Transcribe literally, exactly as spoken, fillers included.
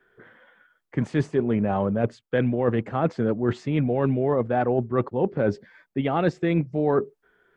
consistently now, and that's been more of a constant that we're seeing more and more of that old Brook Lopez. The Giannis thing for